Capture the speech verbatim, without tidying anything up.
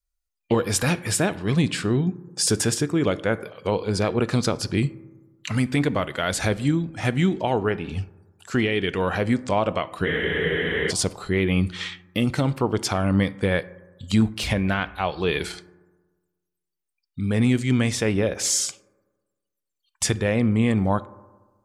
Or is that is that really true statistically? Like that, is that what it comes out to be? I mean, think about it, guys. Have you have you already created, or have you thought about creating of creating income for retirement that you cannot outlive? Many of you may say yes. Today, me and Mark